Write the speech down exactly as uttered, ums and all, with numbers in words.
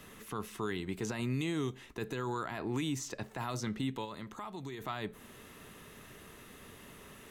for free, because I knew that there were at least a thousand people, and probably if I